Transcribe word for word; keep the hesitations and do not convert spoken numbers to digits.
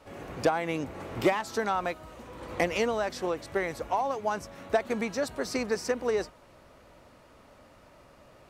dining, gastronomic, and intellectual experience all at once that can be just perceived as simply as